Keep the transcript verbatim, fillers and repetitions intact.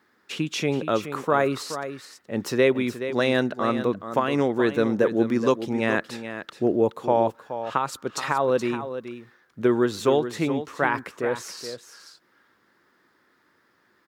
teaching of Christ, and today we land on the final rhythm that we'll be looking at, what we'll call hospitality, the resulting practice